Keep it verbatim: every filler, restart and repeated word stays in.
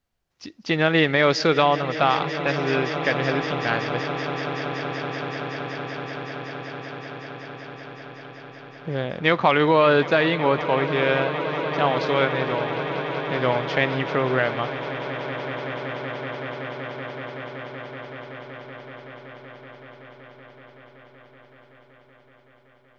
竞竞争力没有社招那么大，但是感觉还是挺难的。对，你有考虑过在英国投一些像我说的那种那种 trainee program 吗？